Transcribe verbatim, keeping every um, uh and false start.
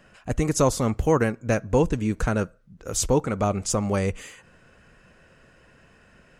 I think it's also important that both of you kind of spoken about in some way